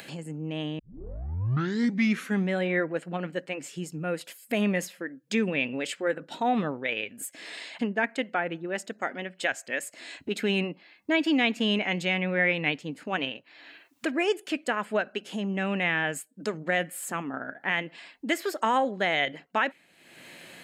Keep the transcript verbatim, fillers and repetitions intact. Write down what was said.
his name may be familiar with one of the things he's most famous for doing, which were the Palmer raids, conducted by the U S Department of Justice between nineteen nineteen and January nineteen twenty. The raids kicked off what became known as the Red Summer, and this was all led by